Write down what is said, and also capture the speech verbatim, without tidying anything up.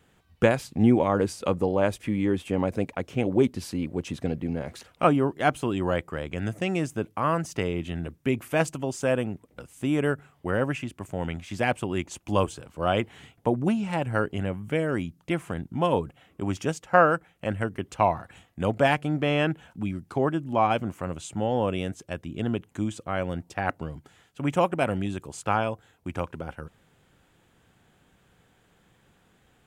best new artists of the last few years, Jim. I think I can't wait to see what she's going to do next. Oh, you're absolutely right, Greg. And the thing is that on stage, in a big festival setting, a theater, wherever she's performing, she's absolutely explosive, right? But we had her in a very different mode. It was just her and her guitar. No backing band. We recorded live in front of a small audience at the intimate Goose Island Tap Room. So we talked about her musical style. We talked about her